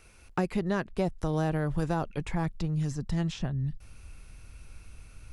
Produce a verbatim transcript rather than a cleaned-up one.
I could not get the letter without attracting his attention.